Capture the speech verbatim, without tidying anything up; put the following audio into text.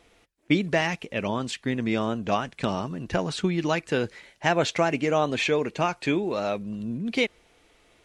Feedback at on screen and beyond dot com, and tell us who you'd like to have us try to get on the show to talk to. Um, okay.